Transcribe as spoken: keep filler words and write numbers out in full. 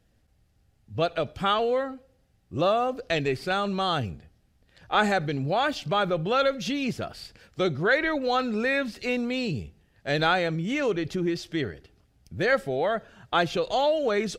but of power, love, and a sound mind. I have been washed by the blood of Jesus. The greater one lives in me, and I am yielded to his Spirit. Therefore, I shall always